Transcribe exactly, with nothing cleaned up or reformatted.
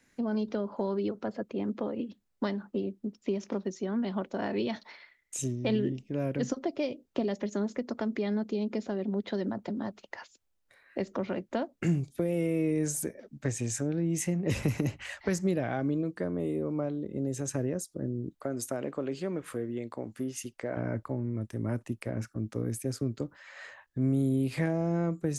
Qué bonito hobby o pasatiempo y bueno, y si es profesión, mejor todavía. El, Sí, claro. Resulta que, que las personas que tocan piano tienen que saber mucho de matemáticas. ¿Es correcto? Pues, pues eso lo dicen. Pues mira, a mí nunca me ha ido mal en esas áreas. En- cuando estaba en el colegio me fue bien con física, con matemáticas, con todo este asunto. Mi hija, pues